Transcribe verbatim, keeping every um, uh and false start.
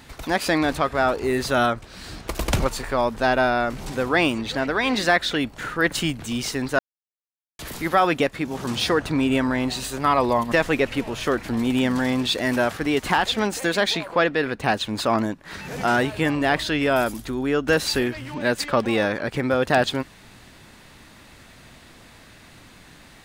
Next thing I'm going to talk about is, uh, what's it called, that, uh, the range. Now, the range is actually pretty decent. Uh, you can probably get people from short to medium range. This is not a long range. Definitely get people short from medium range. And uh, for the attachments, there's actually quite a bit of attachments on it. Uh, you can actually uh, dual wield this, so that's called the uh, akimbo attachment.